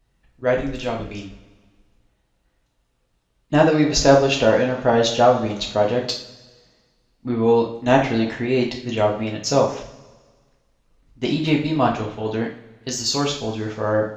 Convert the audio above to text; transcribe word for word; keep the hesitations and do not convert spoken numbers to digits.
Writing the Java Bean. Now that we've established our Enterprise Java Beans project, we will naturally create the Java Bean itself. The E J B module folder is the source folder for our